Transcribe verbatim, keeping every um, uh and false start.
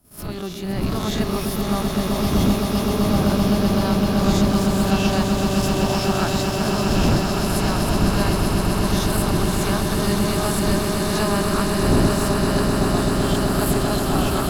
swojej rodziny i to właśnie wykorzystują tego właśnie to zastraszę, żeby oszukać. Dlatego też policja, tutaj średnia policja nie bardzo działa, ale są edukować. Edukacja jest bardzo ważna.